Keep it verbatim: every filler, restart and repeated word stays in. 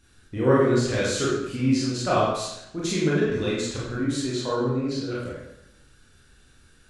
The organist has certain keys and stops which he manipulates to produce his harmonies and effects.